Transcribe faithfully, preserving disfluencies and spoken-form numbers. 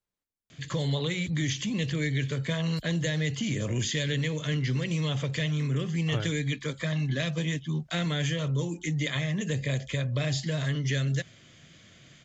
کۆمەڵی گشتی نەتەوەیەگرتوەکان ئەندامەتیە ڕووسیا لە نێو ئەنجومەنی مافەکانی مرۆڤی نەتەوەیەگرتوەکان لابەرێت و ئاماژە بەو ئیدعایانە دەکات کە باس لە ئەنجامدا